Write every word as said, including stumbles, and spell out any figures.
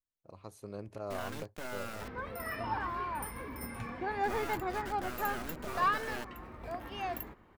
انا حاسس ان انت يعني عندك انت 음. 그럼 여기다 자전거를 타. 나는 여기에